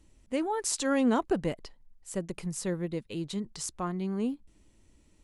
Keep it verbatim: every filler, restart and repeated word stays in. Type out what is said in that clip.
"They want stirring up a bit," said the Conservative agent despondingly.